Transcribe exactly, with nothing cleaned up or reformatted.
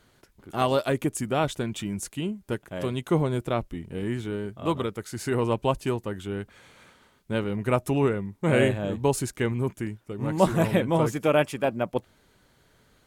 Ale aj keď si dáš ten čínsky, tak hej. to nikoho netrápi, hej, že Aha. dobre, tak si si ho zaplatil, takže neviem, gratulujem, hej, hej, hej. bol si skemnutý. Tak maximálne. Mohol tak... si to radšej dať na pod...